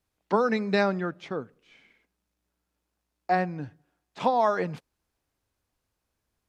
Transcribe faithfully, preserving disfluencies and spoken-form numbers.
burning down your church, and tar and